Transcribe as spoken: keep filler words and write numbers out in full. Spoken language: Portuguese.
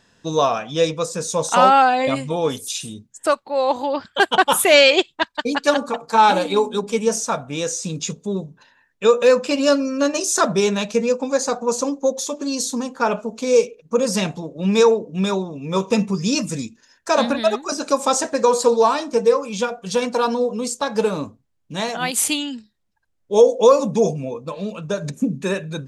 lá. E aí você só solta à Ai, noite. socorro. Sei. Então, ca- cara, eu, eu queria saber, assim, tipo, eu, eu queria não é nem saber, né? Queria conversar com você um pouco sobre isso, né, cara? Porque, por exemplo, o meu, o meu, o meu tempo livre, cara, a primeira Uhum. coisa que eu faço é pegar o celular, entendeu? E já, já entrar no, no Instagram, né? Ai, sim. Ou, ou eu durmo. Um, da- da- da-